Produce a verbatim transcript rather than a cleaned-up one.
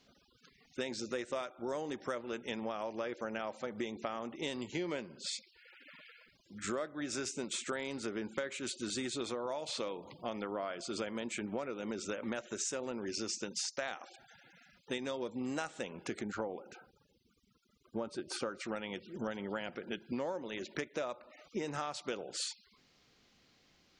Things that they thought were only prevalent in wildlife are now being found in humans. Drug-resistant strains of infectious diseases are also on the rise. As I mentioned, one of them is that methicillin-resistant staph. They know of nothing to control it once it starts running, running rampant. It normally is picked up in hospitals.